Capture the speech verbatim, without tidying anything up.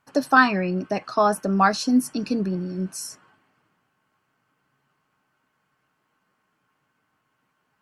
the firing that caused the Martians inconvenience.